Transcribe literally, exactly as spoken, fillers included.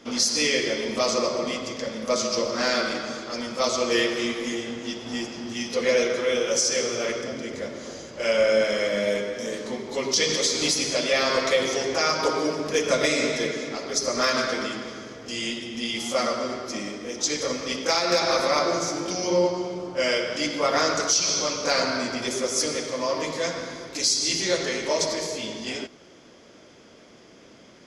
I ministeri hanno invaso la politica, hanno invaso i giornali, hanno invaso le, gli, gli, gli, gli editoriali del Corriere della Sera, della Repubblica, eh, con, col centro-sinistra italiano che è votato completamente a questa manica di, di, di farabutti, eccetera. L'Italia avrà un futuro eh, di quaranta cinquanta anni di deflazione economica, che significa per i vostri figli